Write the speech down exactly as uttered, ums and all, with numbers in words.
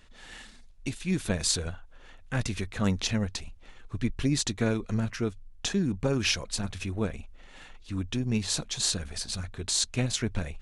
If you, fair sir, out of your kind charity, would be pleased to go a matter of two bow shots out of your way, you would do me such a service as I could scarce repay.